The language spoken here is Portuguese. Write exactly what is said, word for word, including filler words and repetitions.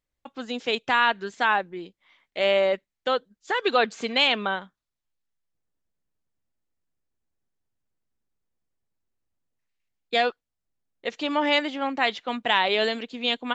copos enfeitados, sabe? É, to- Sabe igual de cinema? E eu, eu fiquei morrendo de vontade de comprar. E eu lembro que vinha com